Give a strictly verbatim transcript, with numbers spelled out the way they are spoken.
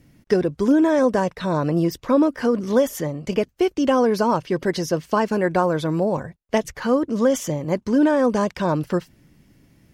Go to Blue Nile dot com and use promo code LISTEN to get fifty dollars off your purchase of five hundred dollars or more. That's code LISTEN at Blue Nile dot com for